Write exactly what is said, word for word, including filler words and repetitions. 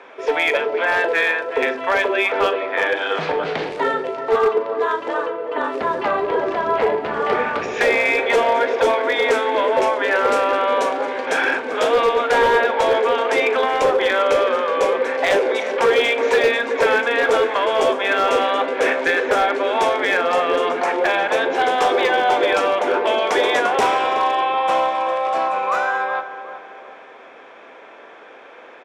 Sweet abandon his brightly hung hymn. Sing your story, O Oriole, blow thy warbly gloriole. Every spring since time immemorial, this arboreal anatomial Oriole.